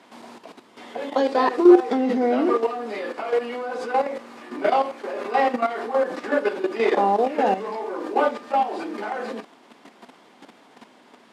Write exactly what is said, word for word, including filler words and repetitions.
Like that one? Mm-hmm. Number one in the entire U S A? No, at Landmark, we're driven to deal. All right. Over one thousand cars.